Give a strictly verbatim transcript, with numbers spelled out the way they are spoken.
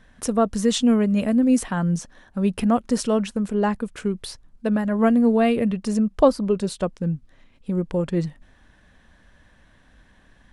of our position are in the enemy's hands, and we cannot dislodge them for lack of troops. The men are running away, and it is impossible to stop them," he reported.